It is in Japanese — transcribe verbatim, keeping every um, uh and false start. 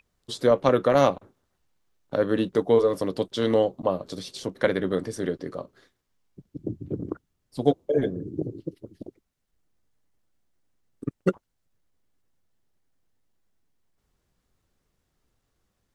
としてはパルからハイブリッド口座のその途中の、まあ、ちょっとしょっぴかれてる分、手数料というか、そこからね、